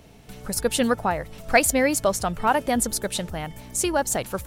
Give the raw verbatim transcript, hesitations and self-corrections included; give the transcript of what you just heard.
Prescription required. Price varies based on product and subscription plan. See website for